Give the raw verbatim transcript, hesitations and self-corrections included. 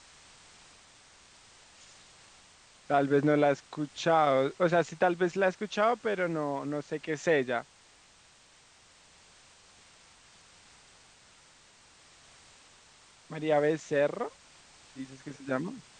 Tal vez no la he escuchado. O sea, sí, tal vez la he escuchado, pero no, no sé qué es ella. María Becerro, dices que se llama.